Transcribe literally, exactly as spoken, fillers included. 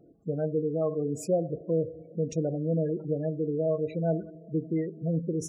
llamé al delegado provincial, después dentro de la mañana llamé al delegado regional de que me interesa